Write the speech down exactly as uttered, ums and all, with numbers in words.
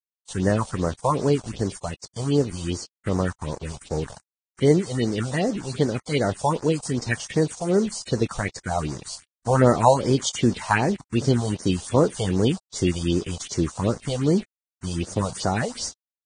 So now from our font weight, we can select any of these from our font weight folder. Then in an embed, we can update our font weights and text transforms to the correct values. On our all H two tag, we can link the font family to the H two font family, the font size,